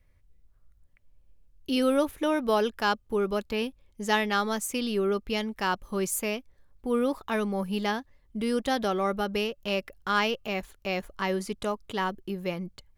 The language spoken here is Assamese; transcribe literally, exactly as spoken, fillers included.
ইউৰোফ্লোৰবল কাপ পূৰ্বতে, যাৰ নাম আছিল ইউৰোপীয়ান কাপ, হৈছে পুৰুষ আৰু মহিলা দুয়োটা দলৰ বাবে এক আই এফ এফ আয়োজিত ক্লাব ইভেণ্ট।